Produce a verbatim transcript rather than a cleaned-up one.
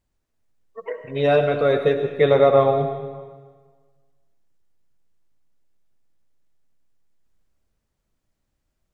नहीं यार, मैं तो ऐसे ही तुक्के लगा रहा हूँ।